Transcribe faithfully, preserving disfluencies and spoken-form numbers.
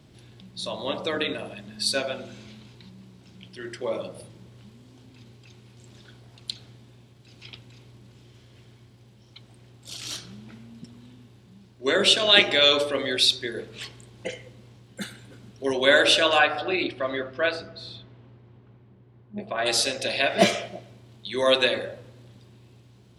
Psalm one thirty-nine, seven through twelve. Where shall I go from your spirit? Or where shall I flee from your presence? If I ascend to heaven, you are there.